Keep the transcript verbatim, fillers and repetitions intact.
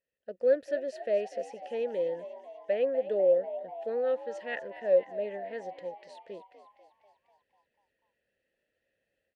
A glimpse of his face as he came in, banged the door, and flung off his hat and coat made her hesitate to speak.